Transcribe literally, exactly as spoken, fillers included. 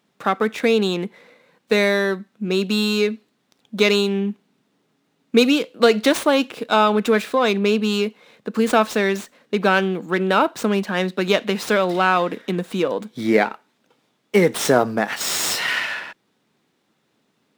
proper training, they're maybe getting, maybe, like, just like uh, with George Floyd, maybe the police officers, they've gotten written up so many times, but yet they're still allowed in the field. Yeah. It's a mess.